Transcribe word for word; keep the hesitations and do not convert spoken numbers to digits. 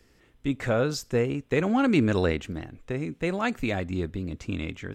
because they, they don't want to be middle-aged men. They they like the idea of being a teenager.